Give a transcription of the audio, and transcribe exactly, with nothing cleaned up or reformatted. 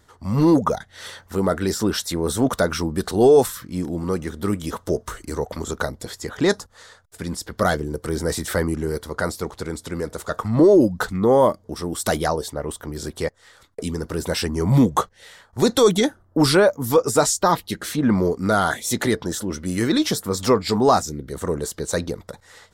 Муга. Вы могли слышать его звук также у Битлов и у многих других поп- и рок-музыкантов тех лет. В принципе, правильно произносить фамилию этого конструктора инструментов как Moog, но уже устоялось на русском языке именно произношение Муг. В итоге, уже в заставке к фильму «На секретной службе Ее Величества» с Джорджем Лазенби в роли спецагента